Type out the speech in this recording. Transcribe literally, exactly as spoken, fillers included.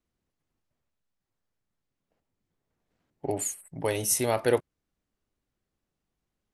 Uf, buenísima, pero